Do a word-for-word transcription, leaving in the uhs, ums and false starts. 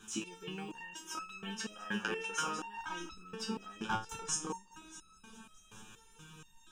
Die Gewinnung eines zweidimensionalen Bildes aus einer eindimensionalen Abtastung.